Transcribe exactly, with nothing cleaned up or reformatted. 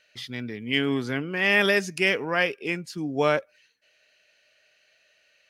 in the news, and man, let's get right into what